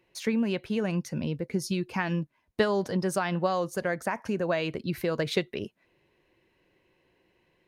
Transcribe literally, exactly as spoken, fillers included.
extremely appealing to me because you can build and design worlds that are exactly the way that you feel they should be.